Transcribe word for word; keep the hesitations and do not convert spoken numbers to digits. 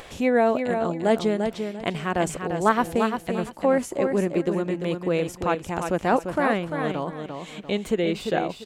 hero, hero and a legend, and, a legend and had us, and had laughing. us laughing. And of course, and of course it wouldn't be the Women Make Waves podcast without, without crying a little, little in today's, in today's show.